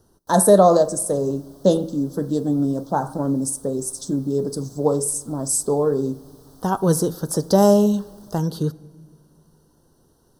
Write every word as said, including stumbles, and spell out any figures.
I said all that to say thank you for giving me a platform and a space to be able to voice my story. That was it for today. Thank you